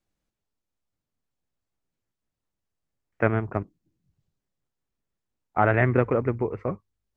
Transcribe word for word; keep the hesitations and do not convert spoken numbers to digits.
تمام كم. على العين بتاكل قبل البق صح؟